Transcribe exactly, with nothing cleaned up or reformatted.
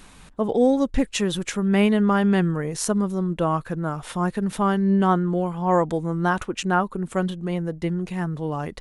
Of all the pictures which remain in my memory, some of them dark enough, I can find none more horrible than that which now confronted me in the dim candlelight.